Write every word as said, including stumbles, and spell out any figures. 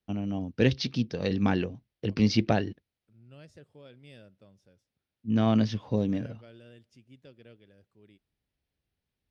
No, no, no. Pero es chiquito, el malo. El principal. No es el juego del miedo, entonces. No, no es el juego del miedo. Pero con lo del chiquito creo que lo descubrí.